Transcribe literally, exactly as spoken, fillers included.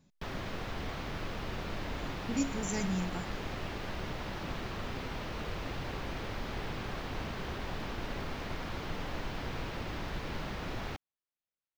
Битва за небо.